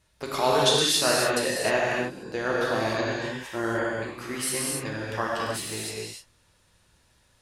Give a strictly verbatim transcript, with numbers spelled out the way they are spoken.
The college decided to add their plan for increasing their parking spaces.